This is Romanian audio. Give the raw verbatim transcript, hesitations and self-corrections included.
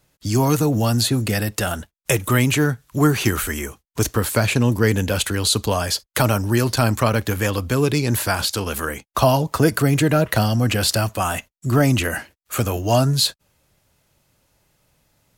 you're the ones who get it done. At Grainger, we're here for you with professional-grade industrial supplies. Count on real-time product availability and fast delivery. Call, click Grainger dot com or just stop by. Grainger, for the ones